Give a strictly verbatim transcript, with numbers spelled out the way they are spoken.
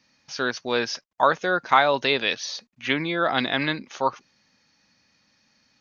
was Arthur Kyle Davis, Junior an eminent for